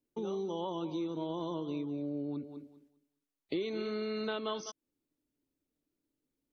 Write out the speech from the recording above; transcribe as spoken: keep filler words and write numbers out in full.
الله راغبون إنما